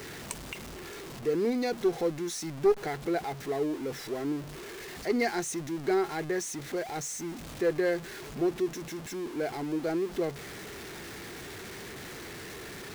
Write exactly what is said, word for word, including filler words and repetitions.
Ɖenu nye toxɔdu si do ka kple aƒlawo le ƒua nu. Enye asidu gã aɖe si ƒe asi te ɖe mɔto tututu le Amuga nutoa